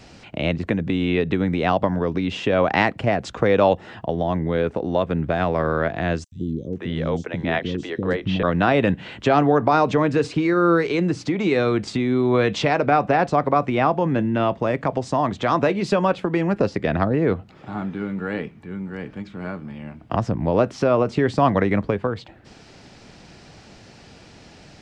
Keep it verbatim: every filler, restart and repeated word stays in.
And he's going to be doing the album release show at Cat's Cradle, along with Love and Valor as the opening, the opening act. Should be a great show night. And John Ward-Bile joins us here in the studio to uh, chat about that, talk about the album, and uh, play a couple songs. John, thank you so much for being with us again. How are you? I'm doing great. Doing great. Thanks for having me, Aaron. Awesome. Well, let's uh, let's hear a song. What are you going to play first?